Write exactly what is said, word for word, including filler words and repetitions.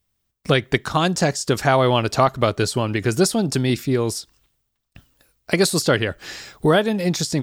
like the context of how I want to talk about this one, because this one to me feels, I guess we'll start here. We're at an interesting